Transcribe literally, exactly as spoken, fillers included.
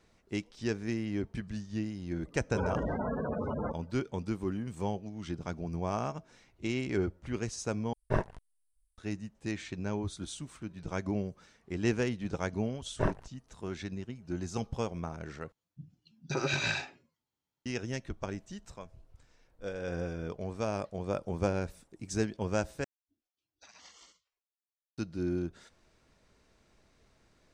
et qui avait publié euh, Katana en deux, en deux volumes, Vent Rouge et Dragon Noir, et euh, plus récemment réédité chez Naos Le Souffle du Dragon et L'éveil du Dragon sous le titre générique de Les Empereurs Mages. Et rien que par les titres, euh, on va, on va, on va, exam- on va faire de